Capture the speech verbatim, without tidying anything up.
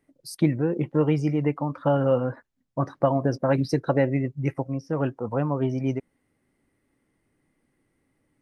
ce qu'il veut. Il peut résilier des contrats, euh, entre parenthèses. Par exemple, s'il travaille avec des fournisseurs, il peut vraiment résilier des